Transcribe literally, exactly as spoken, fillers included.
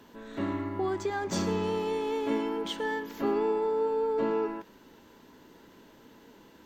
我将青春付